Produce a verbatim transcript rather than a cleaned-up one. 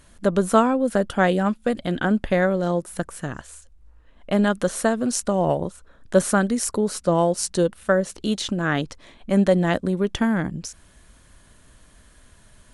The bazaar was a triumphant and unparalleled success, and of the seven stalls, the Sunday school stall stood first each night in the nightly returns.